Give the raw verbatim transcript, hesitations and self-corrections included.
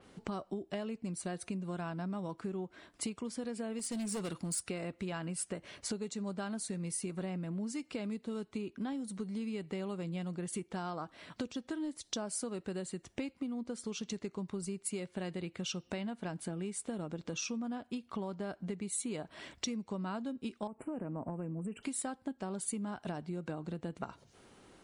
Pa u elitnim svetskim dvoranama u okviru ciklusa rezervisanih za vrhunske pijaniste. Stoga ćemo danas u emisiji Vreme muzike emitovati najuzbudljivije delove njenog resitala. Do četrnaest časova i pedeset pet minuta slušat ćete kompozicije Frederika Chopina, Franza Liszta, Roberta Schumana i Claude'a Debussya, čijim komadom i otvaramo ovaj muzički sat na talasima Radio Beograda dva.